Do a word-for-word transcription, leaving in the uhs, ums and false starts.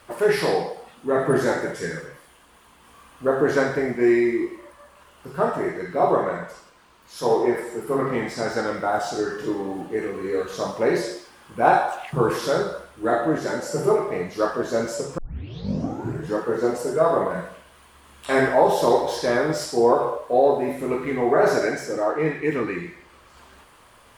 official representative representing the, the country, the government. So if the Philippines has an ambassador to Italy or someplace, that person represents the Philippines, represents the president, represents the government, and also stands for all the Filipino residents that are in Italy.